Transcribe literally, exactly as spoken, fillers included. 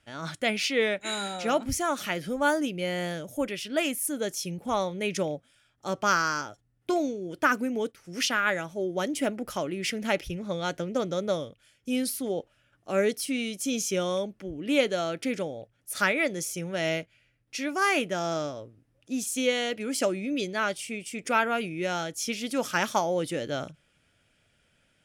啊，但是只要不像海豚湾里面或者是类似的情况那种呃把动物大规模屠杀，然后完全不考虑生态平衡啊等等等等因素而去进行捕猎的这种残忍的行为之外的一些比如小渔民啊去去抓抓鱼啊，其实就还好我觉得。